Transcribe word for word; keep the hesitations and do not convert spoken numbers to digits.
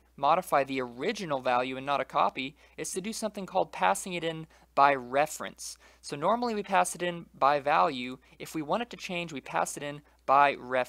modify the original value and not a copy is to do something called passing it in by reference. So normally we pass it in by value. If we want it to change, we pass it in by reference.